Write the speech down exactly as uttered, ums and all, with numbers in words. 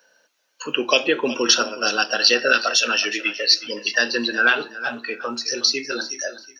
Fotocòpia compulsada de la targeta de persones jurídiques i entitats en general en què conste el C I F de l'entitat.